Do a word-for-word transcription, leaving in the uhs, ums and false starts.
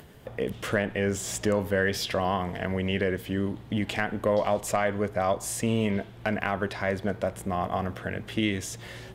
It, print is still very strong, and we need it. If you you can't go outside without seeing an advertisement that's not on a printed piece,